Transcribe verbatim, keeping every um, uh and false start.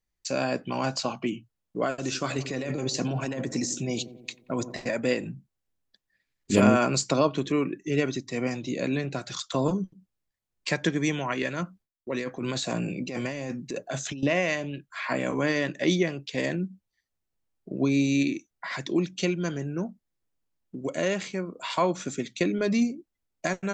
قاعد مع واحد صاحبي وقعد يشرح لي كده لعبه بيسموها لعبه السنيك او التعبان. جميل. فانا استغربت قلت له ايه لعبه التعبان دي؟ قال لي انت هتختار كاتيجوري معينه، وليكن مثلا جماد، افلام، حيوان، ايا كان، وهتقول كلمه منه، واخر حرف في الكلمه دي انا